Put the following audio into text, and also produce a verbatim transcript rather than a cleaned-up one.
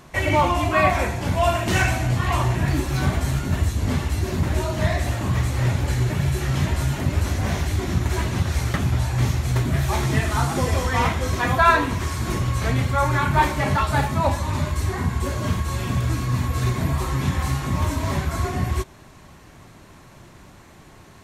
Come on, keep racing. Nathan, when you throw that right, get that left up.